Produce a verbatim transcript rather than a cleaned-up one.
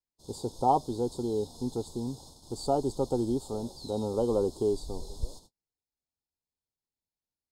The setup is actually interesting. The site is totally different than a regular case. So